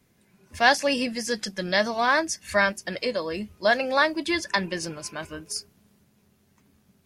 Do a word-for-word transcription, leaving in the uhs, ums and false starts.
Firstly he visited the Netherlands, France and Italy, learning languages and business methods.